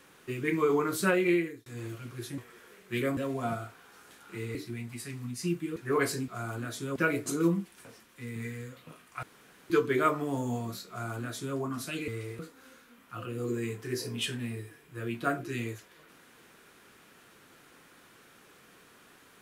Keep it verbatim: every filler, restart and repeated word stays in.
Eh, vengo de Buenos Aires, eh, represento, digamos, de agua eh, veintiséis municipios. De Obras a la ciudad de perdón. Eh, pegamos a la ciudad de Buenos Aires eh, alrededor de trece millones de habitantes.